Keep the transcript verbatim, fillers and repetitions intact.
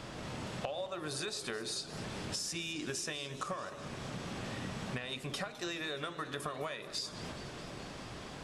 all the resistors see the same current. Now you can calculate it a number of different ways.